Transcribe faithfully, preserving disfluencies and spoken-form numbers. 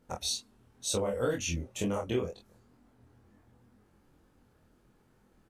So I urge you to not do it.